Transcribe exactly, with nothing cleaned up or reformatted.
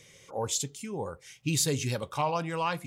or secure. He says you have a call on your life.